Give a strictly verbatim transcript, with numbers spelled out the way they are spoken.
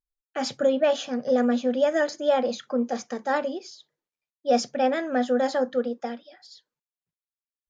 Es prohibeixen la majoria dels diaris contestataris i es prenen mesures autoritàries.